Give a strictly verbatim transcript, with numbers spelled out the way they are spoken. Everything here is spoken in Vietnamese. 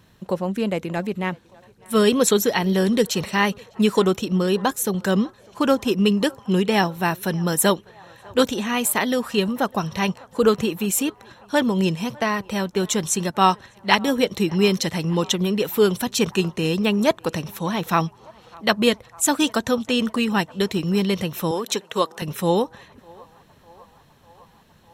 Của phóng viên Đài Tiếng nói Việt Nam. Với một số dự án lớn được triển khai như khu đô thị mới Bắc Sông Cấm, khu đô thị Minh Đức, Núi Đèo và phần mở rộng, đô thị hai xã Lưu Khiếm và Quảng Thanh, khu đô thị V-Ship, hơn một nghìn hecta theo tiêu chuẩn Singapore đã đưa huyện Thủy Nguyên trở thành một trong những địa phương phát triển kinh tế nhanh nhất của thành phố Hải Phòng. Đặc biệt, sau khi có thông tin quy hoạch đưa Thủy Nguyên lên thành phố trực thuộc thành phố,